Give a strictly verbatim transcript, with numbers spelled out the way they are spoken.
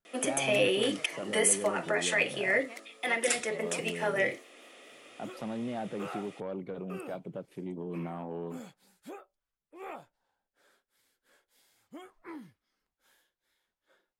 I'm going to take this flat brush right here, and I'm going to dip into the color. अब समझ नहीं आता किसी को कॉल करूं, क्या पता फ्री हो ना हो.